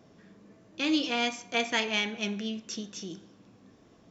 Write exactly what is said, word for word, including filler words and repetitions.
N A S S I M and B T T